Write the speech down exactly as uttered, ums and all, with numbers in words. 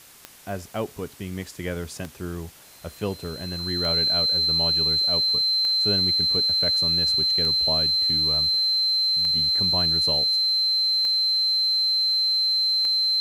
as outputs being mixed together, sent through a filter, and then rerouted out as the modular's output. So then we can put effects on this which get applied to um, the combined results.